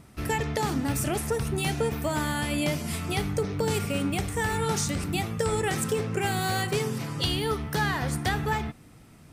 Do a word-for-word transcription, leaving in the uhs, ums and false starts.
Картона взрослых не бывает, нет тупых и нет хороших, нет дурацких правил. И у каждого